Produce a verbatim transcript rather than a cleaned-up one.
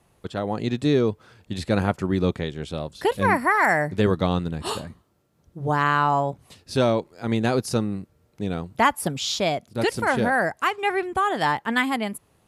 which I want you to do, you're just going to have to relocate yourselves. Good and for her. They were gone the next day. Wow. So, I mean, that was some, you know. That's some shit. That's Good some for shit. her. I've never even thought of that. And I had ans-